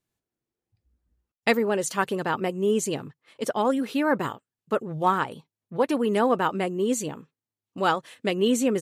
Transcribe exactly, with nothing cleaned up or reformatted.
Everyone is talking about magnesium. It's all you hear about. But why? What do we know about magnesium? Well, magnesium is